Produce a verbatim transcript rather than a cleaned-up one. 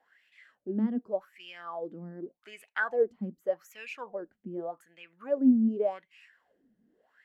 medical field or these other types of social work fields, and they really needed